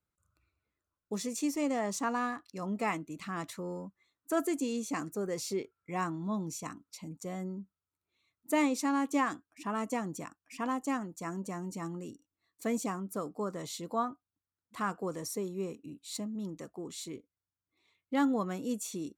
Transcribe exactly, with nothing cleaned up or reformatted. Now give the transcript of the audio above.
五十七岁的莎拉勇敢地踏出，做自己想做的事，让梦想成真。在沙拉酱沙拉酱讲沙拉酱讲讲讲里，分享走过的时光，踏过的岁月与生命的故事，让我们一起